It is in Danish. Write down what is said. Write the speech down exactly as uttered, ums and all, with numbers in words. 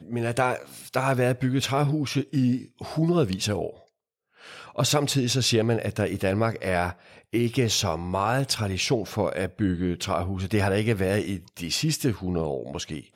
Men at der, der har været bygget træhuse i hundredvis af år. Og samtidig så siger man, at der i Danmark er ikke så meget tradition for at bygge træhuse. Det har der ikke været i de sidste hundrede år måske.